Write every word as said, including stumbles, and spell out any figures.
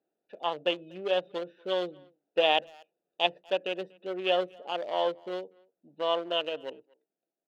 of the U F O shows that extraterrestrials are also vulnerable.